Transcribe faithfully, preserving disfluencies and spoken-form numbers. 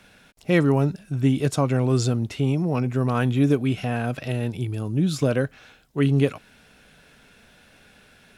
Hey everyone, the It's All Journalism team wanted to remind you that we have an email newsletter where you can get